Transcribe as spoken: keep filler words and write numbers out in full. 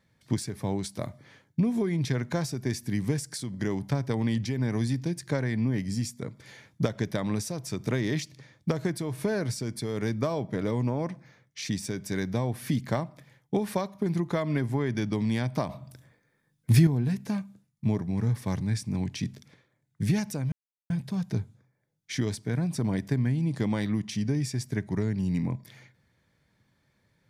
spuse Fausta. Nu voi încerca să te strivesc sub greutatea unei generozități care nu există. Dacă te-am lăsat să trăiești, dacă îți ofer să ți-o redau pe Leonor și să-ți redau fiica, o fac pentru că am nevoie de domnia ta." "Violeta?" murmură Farnes năucit. "Viața mea toată." Și o speranță mai temeinică, mai lucidă îi se strecură în inimă.